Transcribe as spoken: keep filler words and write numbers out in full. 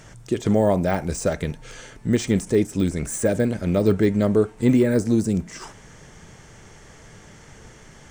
Get to more on that in a second. Michigan State's losing seven, another big number. Indiana's losing